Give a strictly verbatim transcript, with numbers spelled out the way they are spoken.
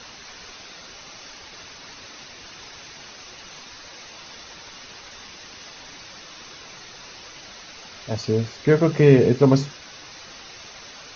Así es. Yo creo que es lo más